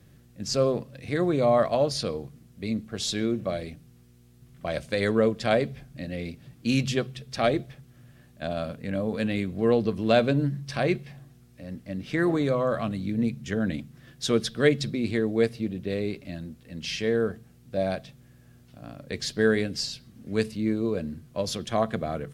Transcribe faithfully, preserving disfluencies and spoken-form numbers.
And so here we are also being pursued by, by a Pharaoh type and a Egypt type, uh, you know, in a world of leaven type. And, and here we are on a unique journey. So it's great to be here with you today and, and share that uh, experience with you and also talk about it